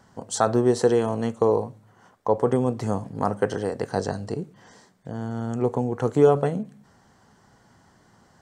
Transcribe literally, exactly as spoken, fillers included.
साधु बेशरे अनेक कपटी मध्य मार्केट रे देखा जाती लोक ठकिबा पई